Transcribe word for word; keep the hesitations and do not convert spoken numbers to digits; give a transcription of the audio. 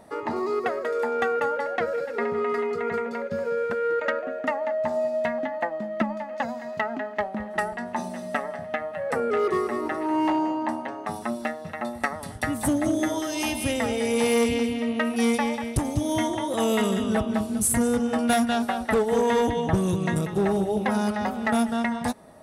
Sơn cô mường cô man